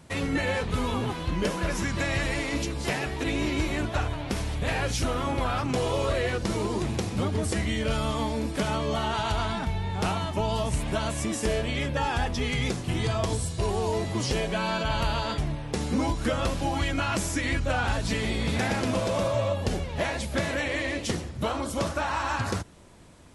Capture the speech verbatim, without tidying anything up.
Tem medo, meu presidente é trinta, é João Amoedo. Não conseguirão calar a voz da sinceridade que aos poucos chegará no campo e na cidade. É novo, é diferente, vamos votar.